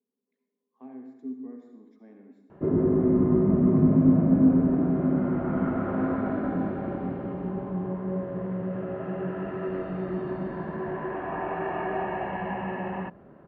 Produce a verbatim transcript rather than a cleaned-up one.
Hires two personal trainers.